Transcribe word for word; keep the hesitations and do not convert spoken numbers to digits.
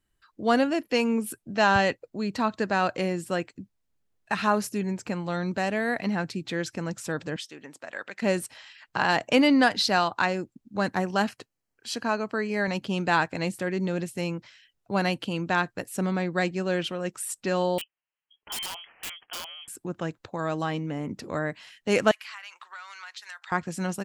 One of the things that we talked about is like how students can learn better and how teachers can like serve their students better. Because uh, in a nutshell, I went, I left Chicago for a year and I came back, and I started noticing when I came back that some of my regulars were like still with like poor alignment, or they like hadn't grown much in their practice. And I was like,